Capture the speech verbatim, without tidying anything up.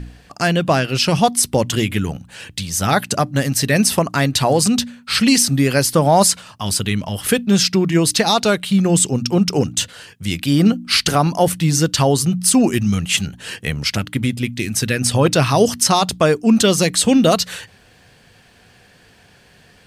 Eine bayerische Hotspot-Regelung. Die sagt, ab einer Inzidenz von tausend schließen die Restaurants, außerdem auch Fitnessstudios, Theater, Kinos und, und, und. Wir gehen stramm auf diese tausend zu in München. Im Stadtgebiet liegt die Inzidenz heute hauchzart bei unter sechshundert.